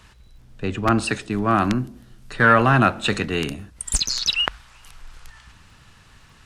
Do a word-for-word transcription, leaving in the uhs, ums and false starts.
Page one sixty-one, Carolina chickadee.